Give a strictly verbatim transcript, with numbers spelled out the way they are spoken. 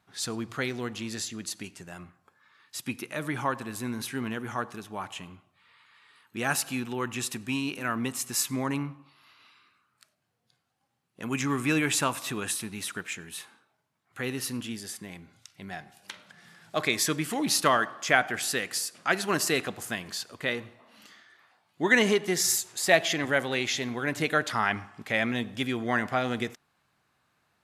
So we pray, Lord Jesus, you would speak to them. Speak to every heart that is in this room and every heart that is watching. We ask you, Lord, just to be in our midst this morning. And would you reveal yourself to us through these scriptures? Pray this in Jesus' name. Amen. Okay, so before we start chapter six, I just want to say a couple things, okay? We're going to hit this section of Revelation. We're going to take our time, okay? I'm going to give you a warning. I'm probably going to get